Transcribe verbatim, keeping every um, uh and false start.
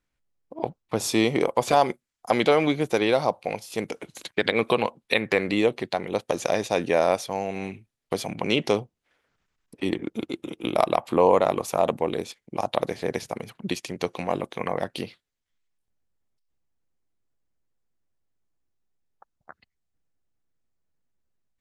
Oh, pues sí, o sea, a mí también me gustaría ir a Japón. Siento que tengo cono- entendido que también los paisajes allá son, pues son bonitos. Y la, la flora, los árboles, los atardeceres también son distintos como a lo que uno ve aquí.